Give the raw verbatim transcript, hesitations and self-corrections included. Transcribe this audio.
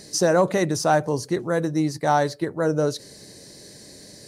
said, okay, disciples, get rid of these guys, get rid of those